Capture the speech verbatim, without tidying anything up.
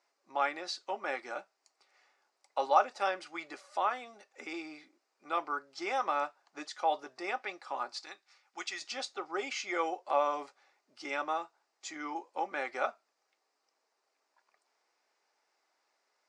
minus omega. A lot of times we define a number gamma that's called the damping constant, which is just the ratio of gamma to omega.